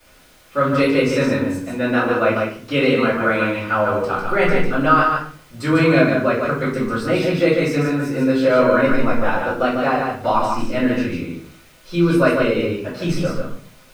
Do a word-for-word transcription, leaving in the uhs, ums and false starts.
from J K Simmons, and then that would like get it in my brain how I would talk. Granted, I'm not doing a like perfect impersonation of J K Simmons in the show or anything like that, but like that bossy energy, he was like a, a keystone.